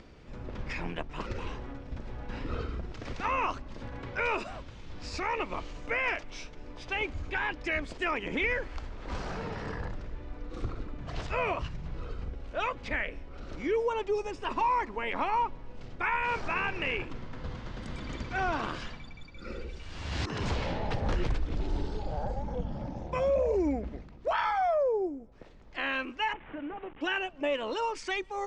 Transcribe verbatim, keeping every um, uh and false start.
Come to Papa. Oh! Ugh! Son of a bitch! Stay goddamn still, you hear? Ugh! Okay, you want to do this the hard way, huh? Fine by me! Ugh! Boom! Woo! And that's another planet made a little safer